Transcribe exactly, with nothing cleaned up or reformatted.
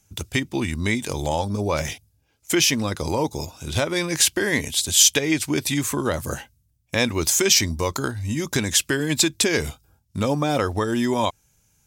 the people you meet along the way. Fishing like a local is having an experience that stays with you forever. And with Fishing Booker, you can experience it too, no matter where you are.